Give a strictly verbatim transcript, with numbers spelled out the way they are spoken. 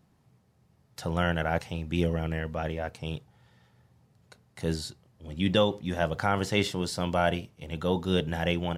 to learn that I can't be around everybody. I can't, because when you dope, you have a conversation with somebody and it go good. Now they want